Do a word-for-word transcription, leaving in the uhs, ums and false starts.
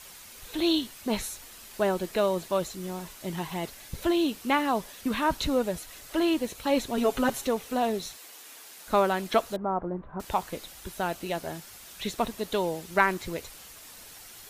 "Flee, miss!" wailed a girl's voice in, your, in her head. "Flee, now! You have two of us! Flee this place while your blood still flows!" Coraline dropped the marble into her pocket beside the other. She spotted the door, ran to it.